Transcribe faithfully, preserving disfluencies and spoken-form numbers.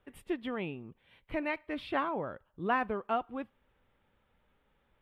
It's to dream. Connect the shower. Lather up with